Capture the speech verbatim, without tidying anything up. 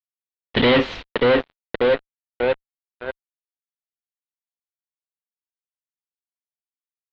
tres, tres, tres, tres.